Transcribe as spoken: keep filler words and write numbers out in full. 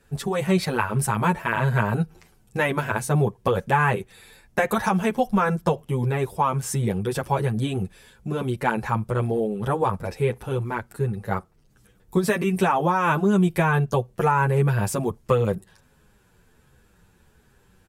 ช่วยให้ฉลามสามารถหาอาหารในมหาสมุทรเปิดได้แต่ก็ทำให้พวกมันตกอยู่ในความเสี่ยงโดยเฉพาะอย่างยิ่งเมื่อมีการทำประมงระหว่างประเทศเพิ่มมากขึ้นครับคุณแซดินกล่าวว่าเมื่อมีการตกปลาในมหาสมุทรเปิด